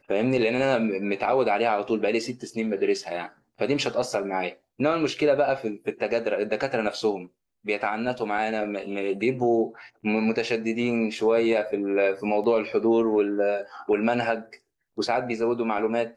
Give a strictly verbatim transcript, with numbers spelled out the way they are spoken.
فاهمني، لان انا م- متعود عليها على طول، بقالي ست سنين بدرسها يعني، فدي مش هتاثر معايا. انما المشكله بقى في في التجادر الدكاتره نفسهم، بيتعنتوا معانا، م- م- بيبقوا م- متشددين شويه في ال- في موضوع الحضور وال- والمنهج، وساعات بيزودوا معلومات